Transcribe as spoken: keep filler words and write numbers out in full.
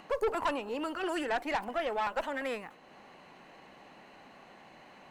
ก็กูเป็นคนอย่างนี้มึงก็รู้อยู่แล้วทีหลังมึงก็อย่าวางก็เท่านั้นเองอะ